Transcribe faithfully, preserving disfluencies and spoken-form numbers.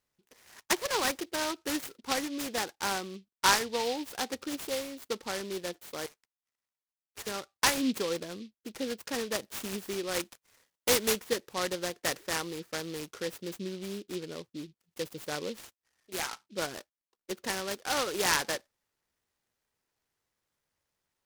I kind of like it though. There's part of me that um eye rolls at the cliches. The part of me that's like, you know, I enjoy them because it's kind of that cheesy, like, it makes it part of like that family-friendly Christmas movie, even though we just established. Yeah. But it's kind of like, oh yeah, that